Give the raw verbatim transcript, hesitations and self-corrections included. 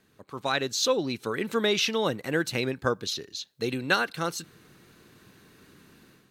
are provided solely for informational and entertainment purposes. They do not constitute